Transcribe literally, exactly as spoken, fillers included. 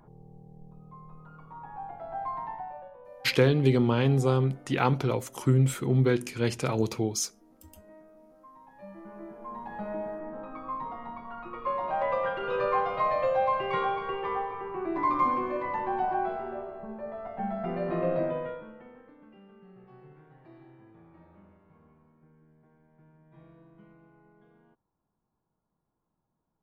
Stellen wir gemeinsam die Ampel auf Grün für umweltgerechte Autos.